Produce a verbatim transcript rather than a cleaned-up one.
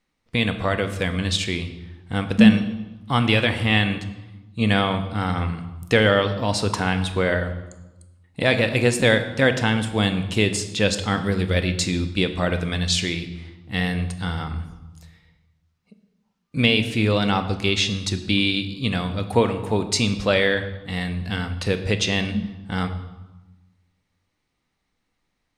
being a part of their ministry. Um, but then on the other hand, you know, um, there are also times where, yeah, I guess, I guess there, there are times when kids just aren't really ready to be a part of the ministry and um, may feel an obligation to be, you know, a quote unquote team player and um, to pitch in. Um,